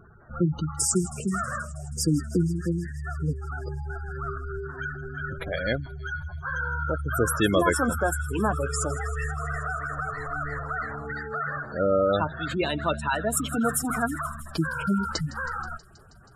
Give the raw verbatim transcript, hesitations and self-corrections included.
Produzierte zum inneren Licht. Okay. Lass uns das Thema wechseln. Lass uns das Thema wechseln. Äh. Habt ihr hier ein Portal, das ich benutzen kann? Die Kälte.